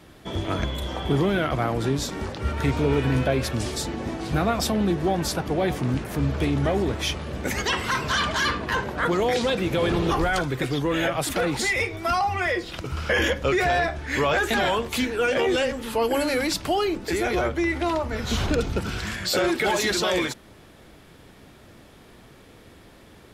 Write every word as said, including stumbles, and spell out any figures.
Right. We're running out of houses. People are living in basements. Now that's only one step away from, from being Molish. We're already going underground because we're running out of space. Being Molish! OK, yeah, right, come on, keep it on, let him, I want to hear his point. Is that like being Amish? So, what are you saying?